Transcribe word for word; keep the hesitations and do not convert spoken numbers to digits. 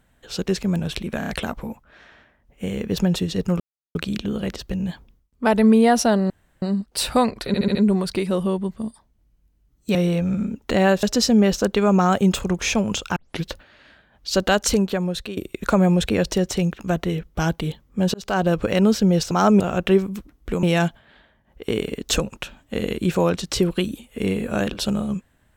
Så det skal man også lige være klar på, øh, hvis man synes, at etnologi lyder rigtig spændende. Var det mere sådan tungt, end du måske havde håbet på? Ja, øh, det første semester, det var meget introduktionsagtigt. Så der tænkte jeg måske, kom jeg måske også til at tænke, var det bare det? Men så startede jeg på andet semester meget mere, og det blev mere øh, tungt øh, i forhold til teori øh, og alt sådan noget.